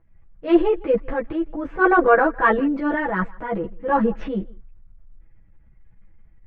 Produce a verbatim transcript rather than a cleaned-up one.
ଏହି ତୀର୍ଥଟି କୁଶଲଗଡ଼ କାଲିଞ୍ଜରା ରାସ୍ତାରେ ରହିଛି।